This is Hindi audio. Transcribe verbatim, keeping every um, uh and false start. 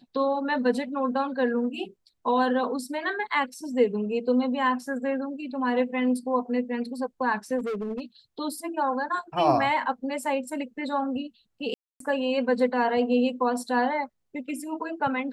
तो मैं बजट नोट डाउन कर लूंगी, और उसमें ना मैं एक्सेस दे दूंगी, तुम्हें भी एक्सेस दे दूंगी, तुम्हारे फ्रेंड्स को, अपने फ्रेंड्स को, सबको एक्सेस दे दूंगी। तो उससे क्या होगा ना कि हाँ मैं अपने साइड से लिखते जाऊंगी कि इसका ये बजट आ रहा है, ये ये कॉस्ट आ रहा है, फिर किसी को कोई कमेंट